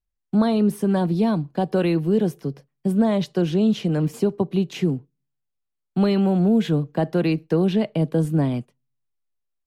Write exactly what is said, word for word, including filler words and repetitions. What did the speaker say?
Моим сыновьям, которые вырастут, зная, что женщинам все по плечу. Моему мужу, который тоже это знает.